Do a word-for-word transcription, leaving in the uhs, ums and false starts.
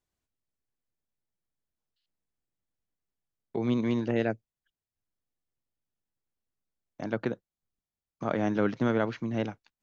ومين مين اللي هيلعب؟ يعني لو كده، اه يعني لو الاتنين ما بيلعبوش مين هيلعب؟